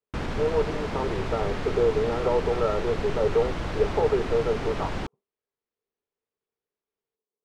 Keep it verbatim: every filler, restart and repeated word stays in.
因为第一场比赛是对临安高中的练习赛中，以后备身份出场。